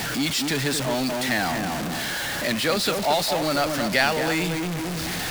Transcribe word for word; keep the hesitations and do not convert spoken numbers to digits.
each to his own town. And Joseph also went up from Galilee